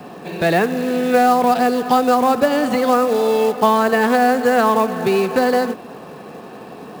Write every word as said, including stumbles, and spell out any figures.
فلما رأى القمر بازغا قال هذا ربي فلم